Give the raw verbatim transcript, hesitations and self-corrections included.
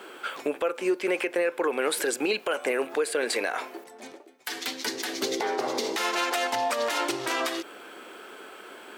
Un partido tiene que tener por lo menos tres mil para tener un puesto en el Senado.